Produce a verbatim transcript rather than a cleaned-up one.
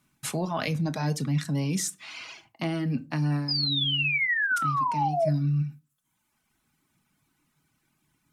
voor al even naar buiten ben geweest. En um, even kijken.